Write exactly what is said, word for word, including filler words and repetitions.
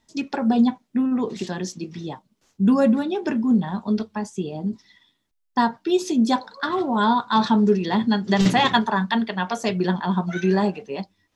diperbanyak dulu gitu, harus dibiak. Dua-duanya berguna untuk pasien, tapi sejak awal alhamdulillah, dan saya akan terangkan kenapa saya bilang alhamdulillah gitu ya.